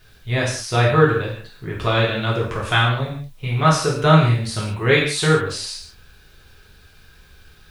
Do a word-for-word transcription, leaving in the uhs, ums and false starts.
Yes, I heard of it, replied another profoundly. He must have done him some great service.